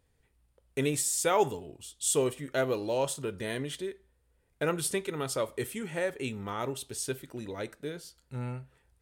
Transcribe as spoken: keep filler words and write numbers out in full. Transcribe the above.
And they sell those. So if you ever lost it or damaged it, and I'm just thinking to myself, if you have a model specifically like this, mm.